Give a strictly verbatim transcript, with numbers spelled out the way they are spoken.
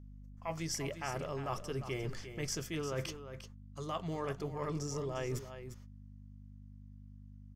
obviously add a lot to the game. Makes it feel like a lot more like the world is alive.